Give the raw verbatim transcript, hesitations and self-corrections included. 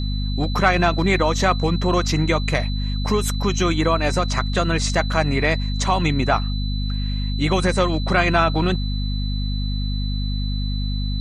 우크라이나군이 러시아 본토로 진격해 쿠르스크주 일원에서 작전을 시작한 이래 처음입니다. 이곳에서 우크라이나군은